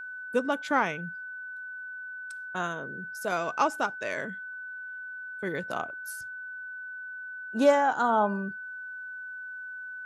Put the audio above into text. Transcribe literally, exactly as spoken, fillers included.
good luck trying. Um, so I'll stop there for your thoughts. Yeah, um,